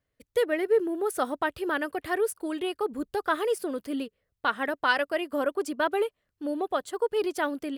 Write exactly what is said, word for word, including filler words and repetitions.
ଯେତେବେଳେ ବି ମୁଁ ମୋ ସହପାଠୀମାନଙ୍କ ଠାରୁ ସ୍କୁଲରେ ଏକ ଭୂତ କାହାଣୀ ଶୁଣୁଥିଲି, ପାହାଡ଼ ପାର କରି ଘରକୁ ଯିବାବେଳେ ମୁଁ ମୋ ପଛକୁ ଫେରି ଚାହୁଁଥିଲି।